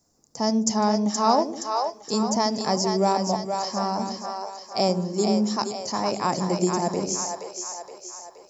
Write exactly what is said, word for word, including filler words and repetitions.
Tan Tarn How, Intan Azura Mokhtar, and Lim Hak Tai are in the database.